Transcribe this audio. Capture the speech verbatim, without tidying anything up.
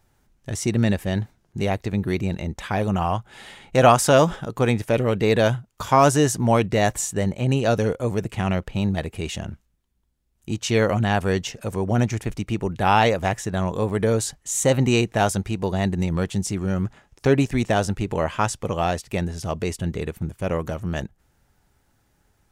acetaminophen, the active ingredient in Tylenol. It also, according to federal data, causes more deaths than any other over-the-counter pain medication. Each year, on average, over one hundred fifty people die of accidental overdose, seventy-eight thousand people land in the emergency room, thirty-three thousand people are hospitalized. Again, this is all based on data from the federal government.